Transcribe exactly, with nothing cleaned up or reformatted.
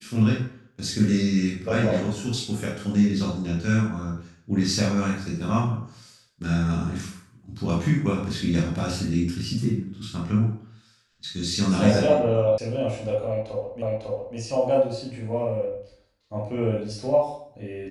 effondré parce que les, pareil, les D'accord. ressources pour faire tourner les ordinateurs euh, ou les serveurs, et cetera, ben, on ne pourra plus, quoi, parce qu'il n'y aura pas assez d'électricité, tout simplement. Parce que si on Si on arrive à... regarde, euh, c'est vrai, hein, je suis d'accord avec toi. Mais, avec toi. Mais si on regarde aussi, tu vois, euh, un peu euh, l'histoire et